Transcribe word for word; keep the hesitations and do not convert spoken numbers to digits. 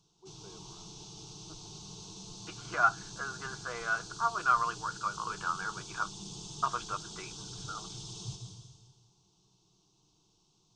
We stay around. Yeah, I was gonna say, uh, it's probably not really worth going all the way down there, but you have other stuff in Dayton, so...